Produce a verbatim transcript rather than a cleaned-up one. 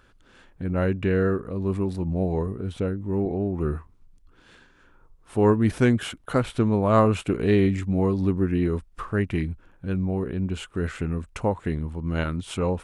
and I dare a little the more as I grow older. For methinks custom allows to age more liberty of prating and more indiscretion of talking of a man's self